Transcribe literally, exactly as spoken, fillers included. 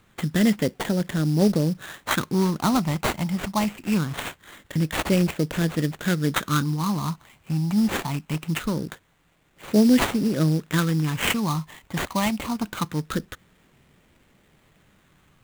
to benefit telecom mogul Shaul Elovitz and his wife Iris in exchange for positive coverage on Walla, a news site they controlled. Former C E O Alan Yeshua described how the couple put